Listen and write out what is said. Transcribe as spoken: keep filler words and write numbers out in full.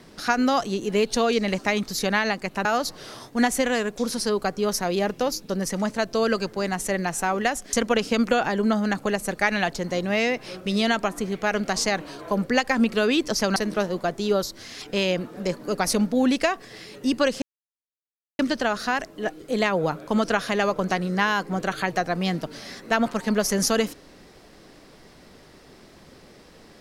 Y de hecho hoy en el estadio institucional en que están dados una serie de recursos educativos abiertos donde se muestra todo lo que pueden hacer en las aulas. Ayer, por ejemplo, alumnos de una escuela cercana, en la ochenta y nueve, vinieron a participar en un taller con placas microbit, o sea, unos centros educativos eh, de educación pública, y por ejemplo trabajar el agua, cómo trabajar el agua contaminada, cómo trabajar el tratamiento. Damos, por ejemplo, sensores